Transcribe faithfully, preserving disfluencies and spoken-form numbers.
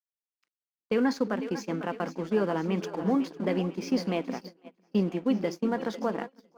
Té una superfície amb repercussió d'elements comuns de vint-i-sis metres, vint-i-vuit decímetres quadrats.